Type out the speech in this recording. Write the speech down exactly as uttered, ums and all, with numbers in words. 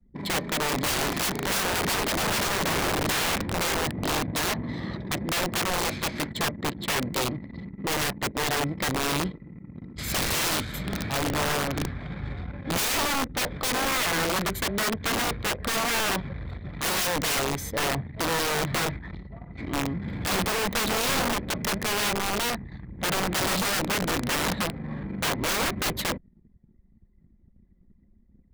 coklat at bago ko picture-picture din, malapit na rin kami sa ayun. Yan, po ko na, ibig sabihin ko na po ko na. Ayan guys, oh, tingnan ha. Hmm. Ang galing-galing yan, napagkagawa mo na, parang balahaba, diba? Pag mga picture